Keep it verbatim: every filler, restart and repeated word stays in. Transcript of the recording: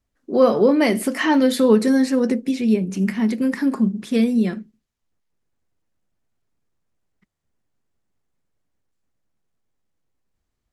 我我每次看的时候，我真的是我得闭着眼睛看，就跟看恐怖片一样。